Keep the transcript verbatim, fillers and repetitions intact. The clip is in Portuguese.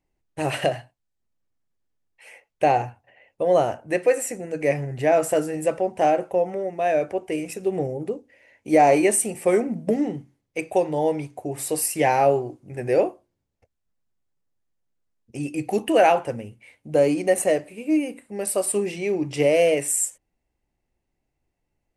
Tá, vamos lá. Depois da Segunda Guerra Mundial, os Estados Unidos apontaram como a maior potência do mundo. E aí, assim, foi um boom econômico, social, entendeu? E, e cultural também. Daí, nessa época, que que começou a surgir o jazz.